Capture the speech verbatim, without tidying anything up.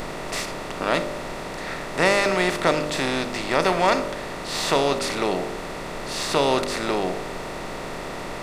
Alright. Then we've come to the other one, Swords Law. Swords Law.